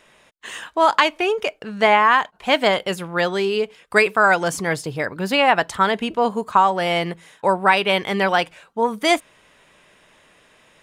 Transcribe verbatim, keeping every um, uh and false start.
Well, I think that pivot is really great for our listeners to hear because we have a ton of people who call in or write in and they're like, well, this